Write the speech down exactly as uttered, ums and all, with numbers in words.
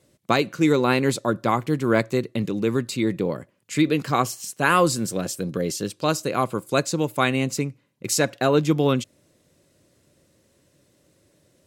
Bite Clear aligners are doctor-directed and delivered to your door. Treatment costs thousands less than braces, plus they offer flexible financing, accept eligible insurance.